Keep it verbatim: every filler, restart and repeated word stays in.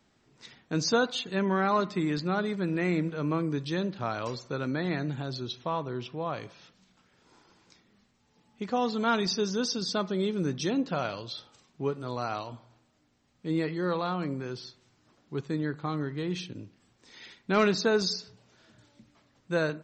And such immorality is not even named among the Gentiles, that a man has his father's wife. He calls them out. He says this is something even the Gentiles wouldn't allow. And yet you're allowing this within your congregation. Now when it says that